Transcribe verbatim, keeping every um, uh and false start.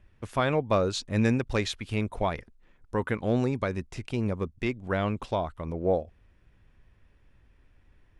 A final buzz, and then the place became quiet, broken only by the ticking of a big round clock on the wall.